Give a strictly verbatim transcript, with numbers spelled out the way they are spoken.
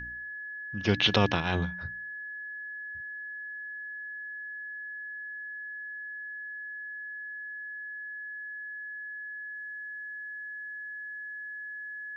你就知道答案了。